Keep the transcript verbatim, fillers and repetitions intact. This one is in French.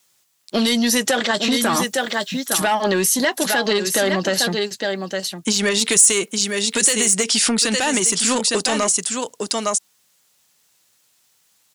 On est une newsletter gratuite. On est une newsletter hein. gratuite. Tu vois, on est aussi là pour, faire de, l'expérimentation. pour faire de l'expérimentation. Et j'imagine que c'est, j'imagine peut-être que c'est, des idées qui fonctionnent pas, mais c'est toujours, autant d'un, c'est toujours autant d'un.